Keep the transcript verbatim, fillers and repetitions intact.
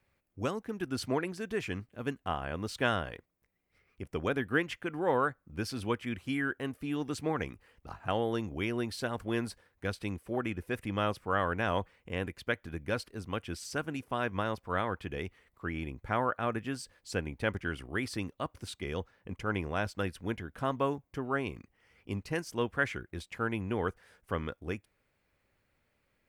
Welcome to this morning's edition of An Eye on the Sky. If the weather Grinch could roar, this is what you'd hear and feel this morning. The howling, wailing south winds gusting forty to fifty miles per hour now and expected to gust as much as seventy-five miles per hour today, creating power outages, sending temperatures racing up the scale, and turning last night's winter combo to rain. Intense low pressure is turning north from Lake